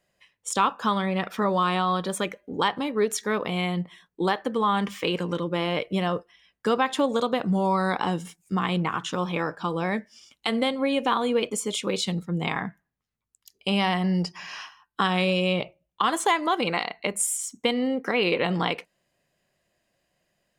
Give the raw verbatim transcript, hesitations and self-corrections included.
stop coloring it for a while. Just like let my roots grow in, let the blonde fade a little bit, you know, go back to a little bit more of my natural hair color, and then reevaluate the situation from there. And I honestly, I'm loving it. It's been great. And like,